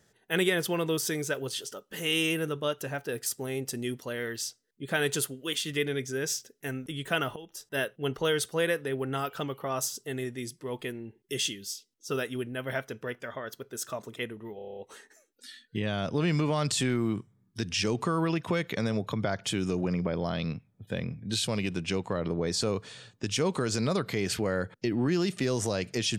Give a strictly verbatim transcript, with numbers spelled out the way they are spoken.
And again, it's one of those things that was just a pain in the butt to have to explain to new players. You kind of just wish it didn't exist, and you kind of hoped that when players played it, they would not come across any of these broken issues, so that you would never have to break their hearts with this complicated rule. Yeah, let me move on to the Joker really quick, and then we'll come back to the winning by lying thing. I just want to get the Joker out of the way. So the Joker is another case where it really feels like it should